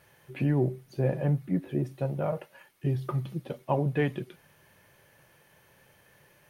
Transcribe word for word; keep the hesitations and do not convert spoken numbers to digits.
View the M P three standard is completely outdated.